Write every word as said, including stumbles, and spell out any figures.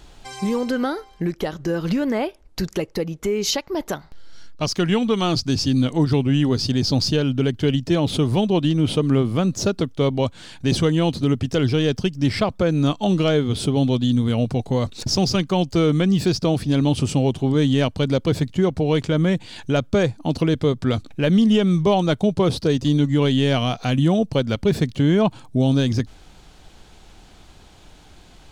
Lyon demain, le quart d'heure lyonnais, toute l'actualité chaque matin. Parce que Lyon demain se dessine aujourd'hui, voici l'essentiel de l'actualité. En ce vendredi, nous sommes le vingt-sept octobre. Les soignantes de l'hôpital gériatrique des Charpennes en grève ce vendredi, nous verrons pourquoi. cent cinquante manifestants finalement se sont retrouvés hier près de la préfecture pour réclamer la paix entre les peuples. La millième borne à compost a été inaugurée hier à Lyon, près de la préfecture, où on est exactement...